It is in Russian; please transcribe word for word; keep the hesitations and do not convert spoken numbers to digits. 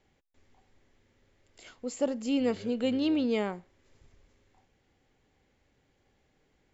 у сардинов не гони меня